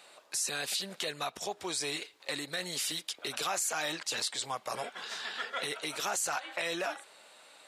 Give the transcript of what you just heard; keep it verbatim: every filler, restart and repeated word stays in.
C'est un film qu'elle m'a proposé. Elle est magnifique. Et grâce à elle, tiens, excuse-moi, pardon. Et, et grâce à elle,